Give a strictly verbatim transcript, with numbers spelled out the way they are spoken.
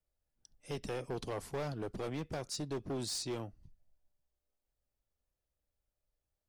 était autrefois le premier parti d'opposition.